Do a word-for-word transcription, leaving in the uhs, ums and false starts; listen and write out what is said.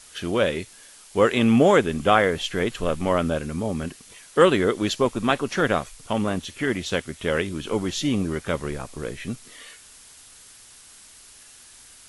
Shuwei, were in more than dire straits. We'll have more on that in a moment. Earlier, we spoke with Michael Chertoff, Homeland Security Secretary, who is overseeing the recovery operation.